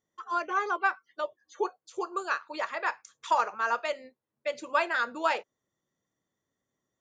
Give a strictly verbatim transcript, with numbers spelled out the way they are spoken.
เออได้แล้วแบบแล้วชุดชุดมึงอะกูอยากให้แบบถอดออกมาแล้วเป็นเป็นชุดว่ายน้ำด้วย